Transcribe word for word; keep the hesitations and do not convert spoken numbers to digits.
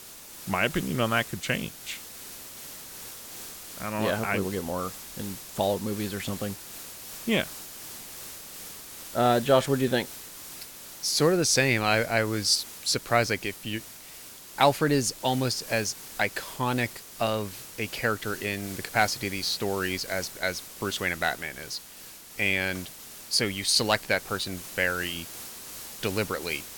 my opinion on that could change. I don't know. Yeah, hopefully I, we'll get more in Fallout movies or something. Yeah. Uh, Josh, what do you think? Sort of the same. I, I was surprised. Like, if you... Alfred is almost as iconic of a character in the capacity of these stories as, as Bruce Wayne and Batman is. And so you select that person very deliberately